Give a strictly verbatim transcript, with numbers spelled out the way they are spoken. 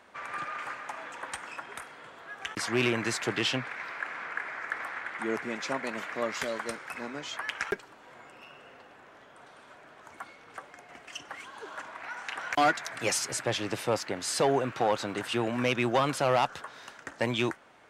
He's really in this tradition. European champion of course, Elga Nemes. Yes, especially the first game, so important. If you maybe once are up, then you